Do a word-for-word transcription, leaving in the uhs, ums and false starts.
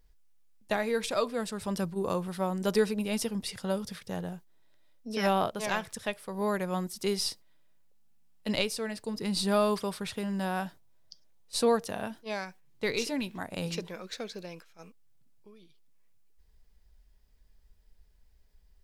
daar heerste ook weer een soort van taboe over. Van, dat durf ik niet eens tegen een psycholoog te vertellen. Terwijl, ja, dat is ja. eigenlijk te gek voor woorden. Want het is... Een eetstoornis komt in zoveel verschillende soorten. Ja. Er is er niet maar één. Ik zit nu ook zo te denken van... Oei.